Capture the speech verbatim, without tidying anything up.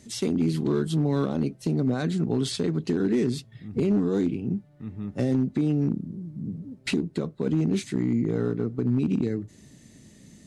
saying these words, moronic thing imaginable to say, but there it is, mm-hmm. in writing, mm-hmm. and being puked up by the industry or the by the media.